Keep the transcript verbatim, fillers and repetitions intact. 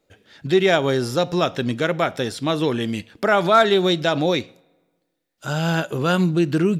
дырявая с заплатами, горбатая с мозолями, проваливай домой. — А вам бы, друг